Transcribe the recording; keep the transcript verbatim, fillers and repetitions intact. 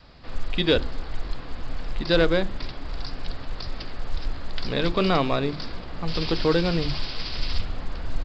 किधर किधर है बे? मेरे को ना हमारी, हम तुमको छोड़ेगा नहीं।